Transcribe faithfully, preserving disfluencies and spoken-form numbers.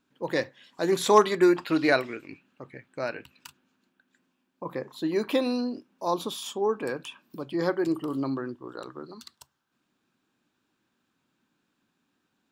Okay, I think sort you do it through the algorithm. Okay, got it. Okay, so you can also sort it, but you have to include number include algorithm.